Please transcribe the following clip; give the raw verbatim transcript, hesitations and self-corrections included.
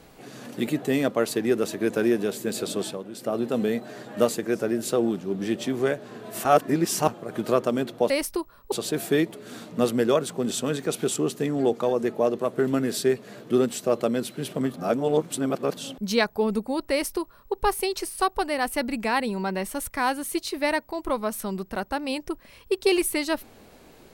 E que tem a parceria da Secretaria de Assistência Social do Estado e também da Secretaria de Saúde. O objetivo é facilitar para que o tratamento possa Texto. ser feito nas melhores condições e que as pessoas tenham um local adequado para permanecer durante os tratamentos, principalmente da agnolopus. De acordo com o texto, o paciente só poderá se abrigar em uma dessas casas se tiver a comprovação do tratamento e que ele seja